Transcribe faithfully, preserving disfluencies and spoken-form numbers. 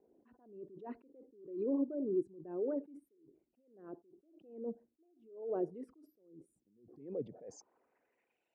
Departamento de Arquitetura e Urbanismo da U F C, Renato Pequeno, mediou as discussões. No tema de pesquisa